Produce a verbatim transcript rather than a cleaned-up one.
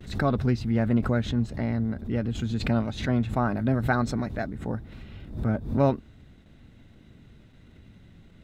Just call the police if you have any questions. And yeah, this was just kind of a strange find. I've never found something like that before. But, well...